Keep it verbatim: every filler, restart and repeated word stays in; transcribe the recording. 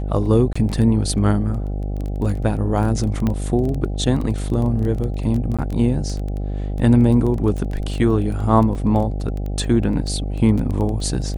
a low continuous murmur, like that arising from a full but gently flowing river, came to my ears, intermingled with the peculiar hum of multitudinous human voices.